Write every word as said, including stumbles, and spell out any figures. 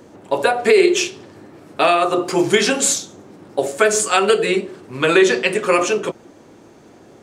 of that page are the provisions, offences under the Malaysian Anti-Corruption Commission.